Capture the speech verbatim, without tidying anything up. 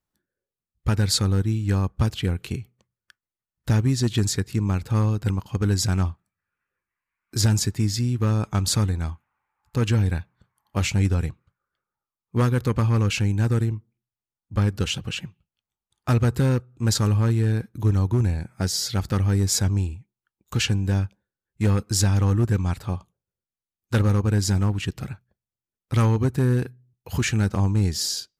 پدرسالاری یا پاتریارکی، تبعیض جنسیتی مردها در مقابل زنها، زن ستیزی و امثال اینا تا جایی را آشنایی داریم و اگر تا به حال آشنایی نداریم باید داشته باشیم. البته مثالهای گوناگون از رفتارهای سمی، کشنده یا زهرآلود مردها در برابر زنها وجود داره. روابط خشونت آمیز